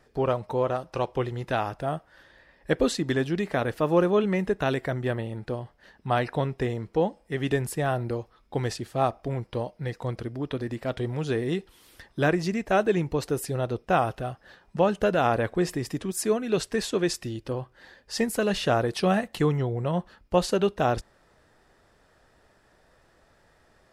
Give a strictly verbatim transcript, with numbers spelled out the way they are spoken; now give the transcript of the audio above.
pur ancora troppo limitata, è possibile giudicare favorevolmente tale cambiamento, ma al contempo, evidenziando, come si fa appunto nel contributo dedicato ai musei, la rigidità dell'impostazione adottata, volta a dare a queste istituzioni lo stesso vestito, senza lasciare cioè che ognuno possa adottarsi